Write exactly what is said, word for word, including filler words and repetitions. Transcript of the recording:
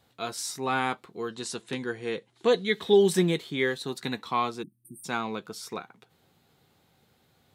a slap or just a finger hit, but you're closing it here, so it's going to cause it to sound like a slap.